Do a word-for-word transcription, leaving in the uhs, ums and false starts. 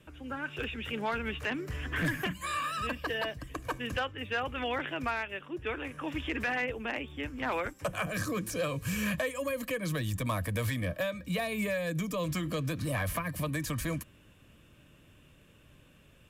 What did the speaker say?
Vandaag, zoals je misschien hoorde, mijn stem. dus, uh, dus dat is wel de morgen. Maar uh, goed hoor, lekker koffietje erbij, ontbijtje. Ja hoor. Goed zo. Hey, om even kennis met je te maken, Davine. Um, jij uh, doet al natuurlijk al, ja, vaak van dit soort filmpjes.